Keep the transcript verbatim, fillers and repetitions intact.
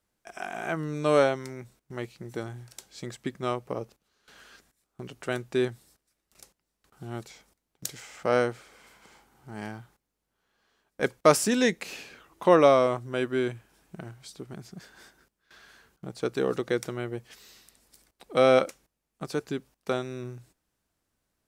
I'm no, I'm making the things big now, but one hundred twenty, one hundred twenty-five, yeah. A basilic color, maybe, yeah, stupid. one thirty altogether, maybe. Uh, one thirty, then